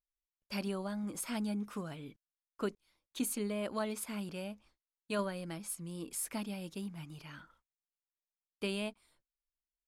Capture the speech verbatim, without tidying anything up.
다리오 왕 사 년 구월 곧 기슬레 월 사 일에 여호와의 말씀이 스가랴에게 임하니라. 때에